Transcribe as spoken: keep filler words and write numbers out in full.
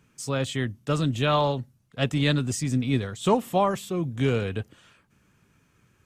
last year. Doesn't gel at the end of the season either. So far, so good